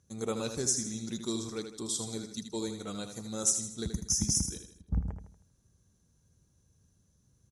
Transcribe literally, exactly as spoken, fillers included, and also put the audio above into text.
Engranajes cilíndricos rectos son el tipo de engranaje más simple que existe.